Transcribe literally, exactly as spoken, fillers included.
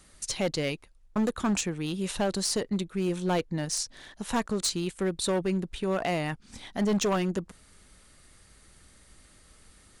headache. On the contrary, he felt a certain degree of lightness, a faculty for absorbing the pure air and enjoying the